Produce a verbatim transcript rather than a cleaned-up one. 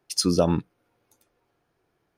zusammen.